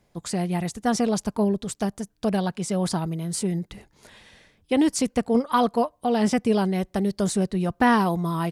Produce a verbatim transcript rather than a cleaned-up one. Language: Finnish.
järjestetään sellaista koulutusta, että todellakin se osaaminen syntyy. Ja nyt sitten kun alkoi olemaan se tilanne, että nyt on syöty jo pääomaa